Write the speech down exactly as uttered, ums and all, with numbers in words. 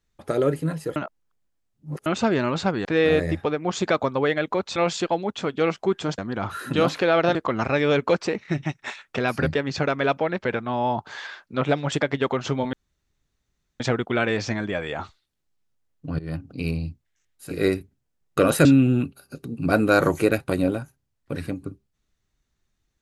¿Está la original, cierto? No, no lo sabía, no lo sabía. Ah, Este tipo ya. de música, cuando voy en el coche, no lo sigo mucho, yo lo escucho. Hostia, mira, yo es ¿No? que la verdad que con la radio del coche, que la Sí. propia emisora me la pone, pero no, no es la música que yo consumo en mis auriculares en el día a día. Muy bien. ¿Y sí, eh, conocen banda rockera española, por ejemplo?